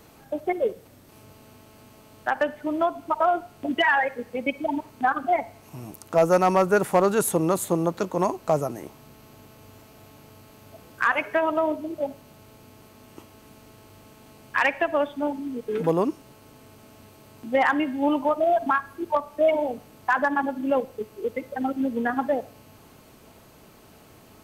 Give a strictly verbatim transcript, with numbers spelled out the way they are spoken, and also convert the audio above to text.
কাজা নামাজের ফরজের সুন্নত, সুন্নতের কোনো কাজা নেই। আরেকটা হলো আরেকটা প্রশ্ন বলুন, যে আমি ভুল করে মাসি করতে কাজা নামাজগুলো উঠতেছি, এটা কি আমার কোনো গুনাহ হবে?